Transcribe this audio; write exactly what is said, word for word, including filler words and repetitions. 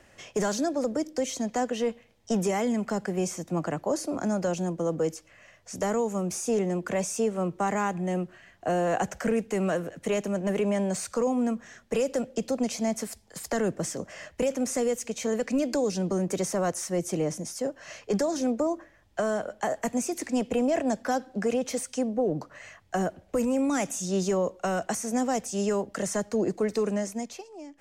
И должно было быть точно так же идеальным, как и весь этот макрокосм. Оно должно было быть здоровым, сильным, красивым, парадным, э, открытым, при этом одновременно скромным. При этом, и тут начинается второй посыл, при этом советский человек не должен был интересоваться своей телесностью и должен был э, относиться к ней примерно как греческий бог, э, понимать ее, э, осознавать ее красоту и культурное значение.